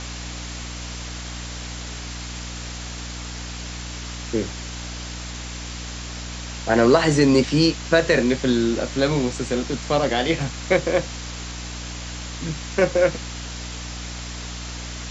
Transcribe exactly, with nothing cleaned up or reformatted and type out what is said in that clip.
إيه. انا ملاحظ ان في باترن في الافلام والمسلسلات اللي بتتفرج عليها.